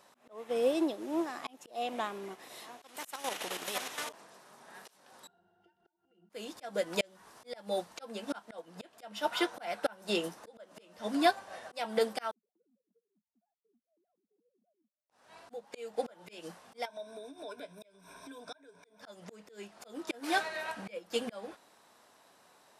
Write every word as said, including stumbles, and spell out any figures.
đối với những anh chị em làm công tác xã hội của bệnh viện. Miễn phí cho bệnh nhân là một trong những hoạt động giúp chăm sóc sức khỏe toàn diện của Bệnh viện Thống Nhất nhằm nâng cao. Mục tiêu của bệnh viện là mong muốn mỗi bệnh nhân luôn có được tinh thần vui tươi, phấn chấn nhất để chiến đấu.